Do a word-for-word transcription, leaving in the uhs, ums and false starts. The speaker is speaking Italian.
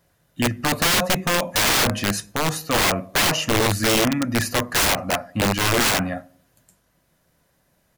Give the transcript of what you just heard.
Il prototipo è oggi esposto al Porsche Museum di Stoccarda, in Germania.